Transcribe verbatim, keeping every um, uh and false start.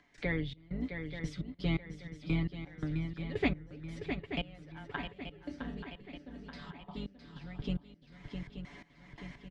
excursion this weekend. Drinking, drinking, drinking.